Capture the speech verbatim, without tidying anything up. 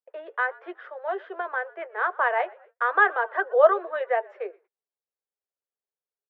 এই আর্থিক সময়সীমা মানতে না পারায় আমার মাথা গরম হয়ে যাচ্ছে।